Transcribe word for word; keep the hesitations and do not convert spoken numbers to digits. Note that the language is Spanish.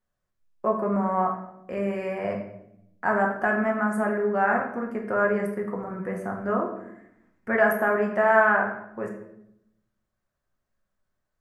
o como eh, adaptarme más al lugar porque todavía estoy como empezando, pero hasta ahorita pues